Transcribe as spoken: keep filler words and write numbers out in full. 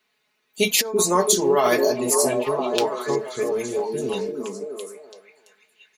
He chose not to write a dissenting or concurring opinion.